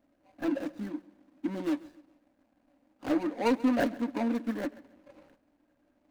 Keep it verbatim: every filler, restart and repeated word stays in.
and achieve imminence. I would also like to congratulate